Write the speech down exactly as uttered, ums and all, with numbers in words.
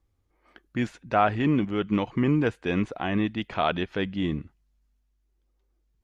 Bis dahin wird noch mindestens eine Dekade vergehen.